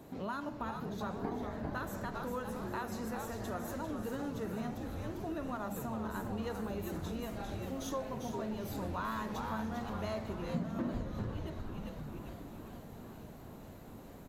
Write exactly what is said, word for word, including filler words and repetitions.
lá no Parque do Japão, das quatorze às dezessete horas. Será um grande evento, em comemoração mesmo a esse dia, um show com a Companhia Soat, com a Nani Becker.